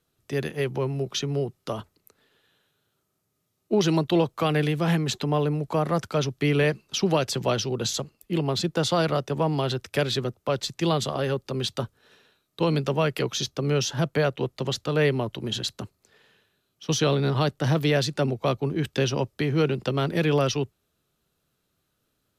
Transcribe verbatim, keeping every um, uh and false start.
Tiede ei voi muuksi muuttaa. Uusimman tulokkaan eli vähemmistömallin mukaan ratkaisu piilee suvaitsevaisuudessa. Ilman sitä sairaat ja vammaiset kärsivät paitsi tilansa aiheuttamista toimintavaikeuksista myös häpeää tuottavasta leimautumisesta. Sosiaalinen haitta häviää sitä mukaan, kun yhteisö oppii hyödyntämään erilaisuutta